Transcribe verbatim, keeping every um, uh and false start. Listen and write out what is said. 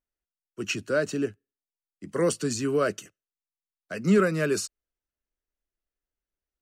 почитатели и просто зеваки. Одни ронялись